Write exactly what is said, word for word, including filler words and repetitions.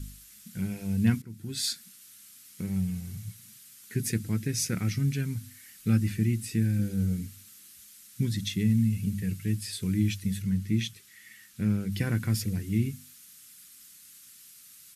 ne-am propus cât se poate să ajungem la diferiți muzicieni, interpreți, soliști, instrumentiști, chiar acasă la ei,